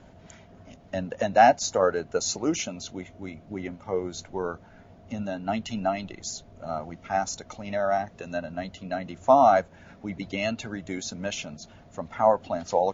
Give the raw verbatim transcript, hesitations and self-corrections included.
And and that started, the solutions we, we, we imposed were in the nineteen nineties. Uh, we passed a Clean Air Act, and then in nineteen ninety-five, we began to reduce emissions from power plants all